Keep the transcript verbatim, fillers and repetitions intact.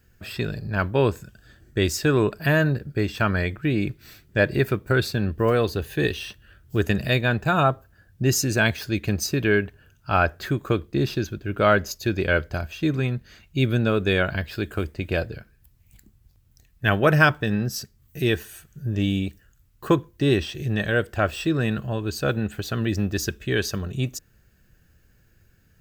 Shilin. Now both Beis Hillel and Beis Shammai agree that if a person broils a fish with an egg on top, this is actually considered uh, two cooked dishes with regards to the Erev Tafshilin, even though they are actually cooked together. Now what happens if the cooked dish in the Erev Tafshilin all of a sudden, for some reason, disappears, someone eats